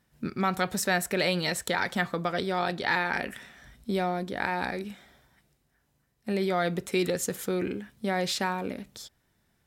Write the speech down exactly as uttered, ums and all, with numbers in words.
mantra på svenska eller engelska. Kanske bara jag är, jag är, eller jag är betydelsefull, jag är kärlek.